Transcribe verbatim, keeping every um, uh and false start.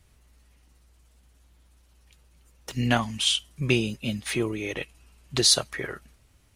The gnomes, being infuriated, disappeared.